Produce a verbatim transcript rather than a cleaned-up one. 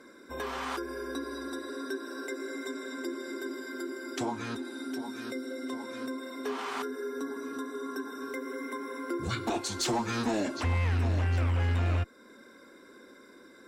Turn it up.